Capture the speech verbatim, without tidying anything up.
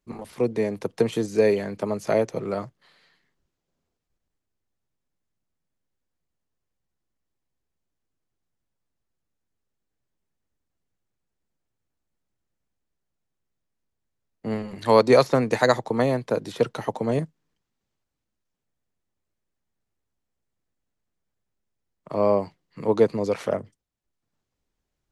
المفروض دي انت بتمشي ازاي يعني تمن ساعات ولا؟ مم. هو دي اصلا دي حاجة حكومية؟ انت دي شركة حكومية؟ اه، وجهة نظر فعلا.